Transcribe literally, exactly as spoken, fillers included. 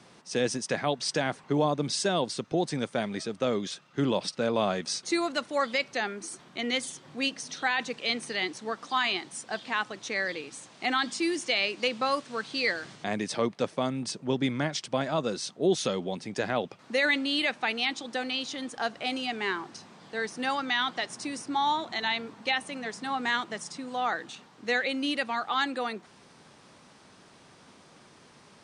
says it's to help staff who are themselves supporting the families of those who lost their lives. Two of the four victims in this week's tragic incidents were clients of Catholic Charities. And on Tuesday, they both were here. And it's hoped the fund will be matched by others also wanting to help. They're in need of financial donations of any amount. There's no amount that's too small, and I'm guessing there's no amount that's too large. They're in need of our ongoing